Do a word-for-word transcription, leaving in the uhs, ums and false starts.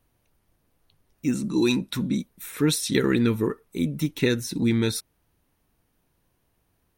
Is going to be first year in over eight decades we must